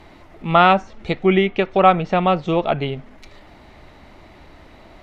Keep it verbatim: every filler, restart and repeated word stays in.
মাছ, ভেকুলী, কেঁকোৰা, মিছা মাছ, জোক আদি।